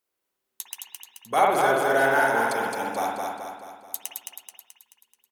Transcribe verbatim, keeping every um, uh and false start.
Babu zafin rana a watan Tamba.